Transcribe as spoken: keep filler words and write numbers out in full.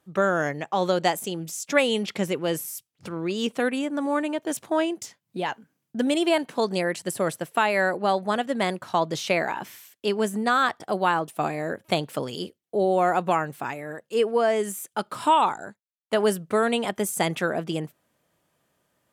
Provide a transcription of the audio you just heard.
burn, although that seemed strange because it was three thirty in the morning at this point. Yeah. The minivan pulled nearer to the source of the fire while one of the men called the sheriff. It was not a wildfire, thankfully, or a barn fire. It was a car that was burning at the center of the